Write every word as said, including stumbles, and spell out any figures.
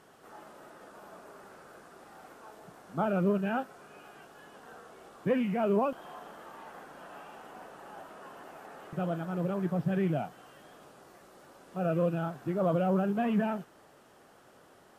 Maradona. Delgado. Daba en la mano Brown y Pasarela. Maradona. Llegaba Brown. Almeida.